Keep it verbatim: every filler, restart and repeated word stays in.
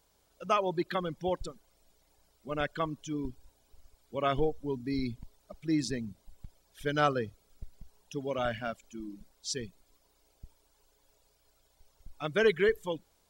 That will become important when I come to what I hope will be a pleasing finale to what I have to say. I'm very grateful